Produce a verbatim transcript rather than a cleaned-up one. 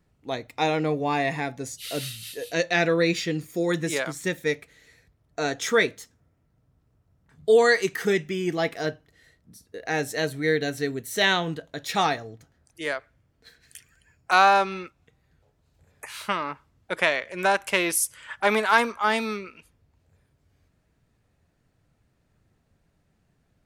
Like, I don't know why I have this uh, adoration for this yeah. specific uh, trait. Or it could be like a, as as weird as it would sound, a child. Yeah. Um. Huh. Okay. In that case, I mean, I'm I'm.